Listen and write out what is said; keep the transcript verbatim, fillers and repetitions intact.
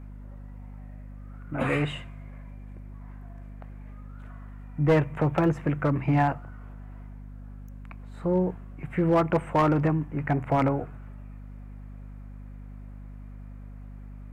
Naresh, their profiles will come here. So if you want to follow them, you can follow.